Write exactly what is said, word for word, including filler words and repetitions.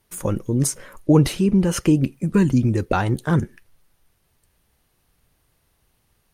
von uns und heben das gegenüberliegende Bein an.